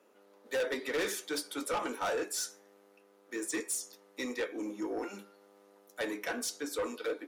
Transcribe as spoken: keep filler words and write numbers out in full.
Der Begriff des Zusammenhalts besitzt in der Union eine ganz besondere Bedeutung.